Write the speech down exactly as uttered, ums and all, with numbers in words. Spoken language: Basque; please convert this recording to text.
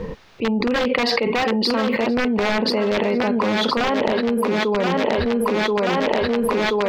Pintura ikasketak San Fernan de Arte Ederretako eskolan egin zituen, egin zituen, egin zituen.